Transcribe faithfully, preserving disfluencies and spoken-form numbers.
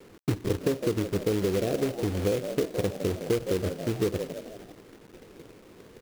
Il processo di secondo grado si svolse presso la Corte d'Assise d'Appello.